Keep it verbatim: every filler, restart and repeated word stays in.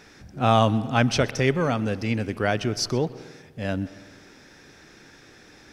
Um, I'm Chuck Tabor. I'm the Dean of the Graduate School, and